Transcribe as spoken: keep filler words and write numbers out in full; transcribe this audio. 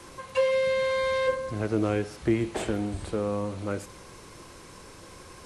I had a nice beach and uh, nice